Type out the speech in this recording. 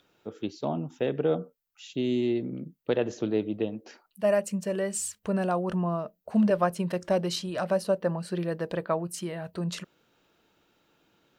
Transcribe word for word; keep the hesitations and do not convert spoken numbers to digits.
frison, febră și părea destul de evident. Dar ați înțeles până la urmă cum de v-ați infectat, deși aveați toate măsurile de precauție atunci?